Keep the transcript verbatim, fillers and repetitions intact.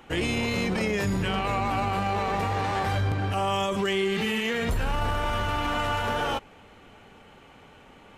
Arabian Night, Arabian Night.